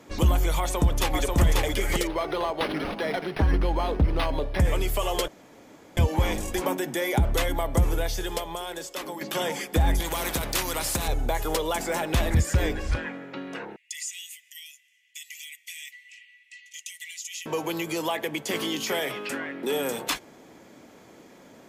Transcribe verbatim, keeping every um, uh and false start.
When life is hard, someone told me to pray. Hey, give you a girl, I want you to stay. Every time we go out, you know I'ma pay. Only fella want away. Think about the day I buried my brother. That shit in my mind is stuck on replay. They asked me why did I do it. I sat back and relaxed and had nothing to say. But when you get locked, they be taking your tray. Yeah.